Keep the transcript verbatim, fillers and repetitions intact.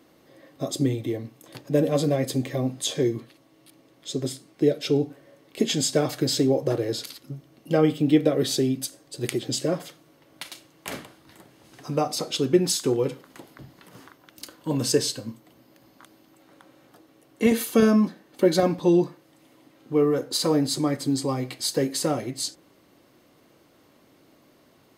That's medium. And then it has an item count two. So the, the actual kitchen staff can see what that is. Now you can give that receipt to the kitchen staff. And that's actually been stored on the system. If, um, for example, we're selling some items like steak sides,